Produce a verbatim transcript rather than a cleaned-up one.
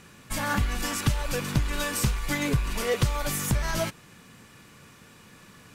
Time has got me feeling so free. We're gonna celebrate.